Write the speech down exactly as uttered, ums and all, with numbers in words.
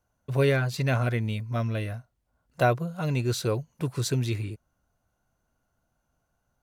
भया जिनाहारिनि मामलाया दाबो आंनि गोसोआव दुखु सोमजिहोयो।